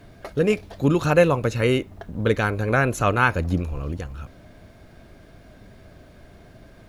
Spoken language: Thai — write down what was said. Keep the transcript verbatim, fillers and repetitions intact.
แล้วนี่คุณลูกค้าได้ลองไปใช้บริการทางด้านซาวน่ากับยิมของเราหรือยังครับ